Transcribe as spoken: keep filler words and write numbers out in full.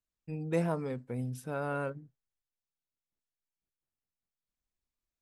Déjame pensar.